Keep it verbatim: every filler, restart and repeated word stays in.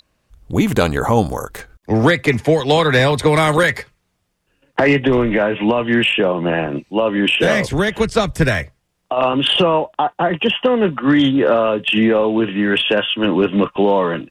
We've done your homework. Rick in Fort Lauderdale. What's going on, Rick? How you doing, guys? Love your show, man. Love your show. Thanks, Rick. What's up today? Um, so I, I just don't agree, uh, Gio, with your assessment with McLaurin.